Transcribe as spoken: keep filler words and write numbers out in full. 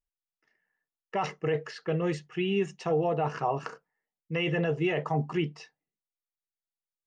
Gall brics gynnwys pridd, tywod a chalch neu ddenyddiau concrit.